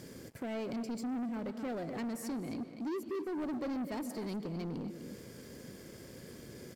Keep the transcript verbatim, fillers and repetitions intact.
Pray and teaching him how to kill it, I'm assuming. These people would have been invested in Ganymede.